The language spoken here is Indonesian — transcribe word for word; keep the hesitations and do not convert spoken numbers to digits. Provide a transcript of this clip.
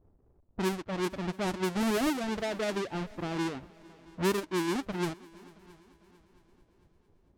terumbu karang terbesar di dunia yang berada di Australia. Burung ini ternyata